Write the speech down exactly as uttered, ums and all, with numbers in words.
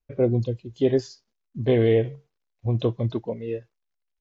Te pregunta qué quieres beber junto con tu comida.